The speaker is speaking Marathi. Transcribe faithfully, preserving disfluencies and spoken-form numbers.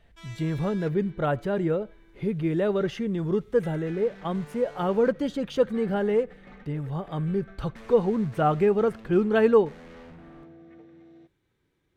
जेव्हा नवीन प्राचार्य हे गेल्या वर्षी निवृत्त झालेले आमचे आवडते शिक्षक निघाले, तेव्हा आम्ही थक्क होऊन जागेवरच खिळून राहिलो.